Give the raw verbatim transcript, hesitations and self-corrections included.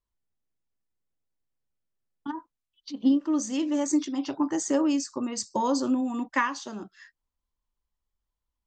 Ah, inclusive, recentemente aconteceu isso com meu esposo no no caixa,